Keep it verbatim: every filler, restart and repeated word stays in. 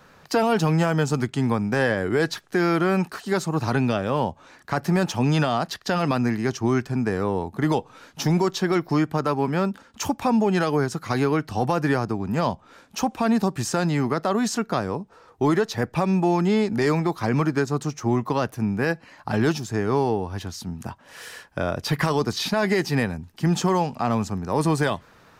책장을 정리하면서 느낀 건데 왜 책들은 크기가 서로 다른가요? 같으면 정리나 책장을 만들기가 좋을 텐데요. 그리고 중고책을 구입하다 보면 초판본이라고 해서 가격을 더 받으려 하더군요. 초판이 더 비싼 이유가 따로 있을까요? 오히려 재판본이 내용도 갈무리 돼서 더 좋을 것 같은데 알려주세요 하셨습니다. 어, 책하고도 친하게 지내는 김초롱 아나운서입니다. 어서 오세요.